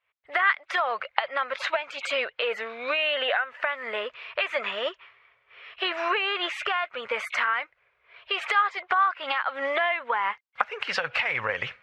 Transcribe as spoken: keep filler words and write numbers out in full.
That dog at number twenty-two is really unfriendly, isn't he? He really scared me this time. He started barking out of nowhere. I think he's okay, really.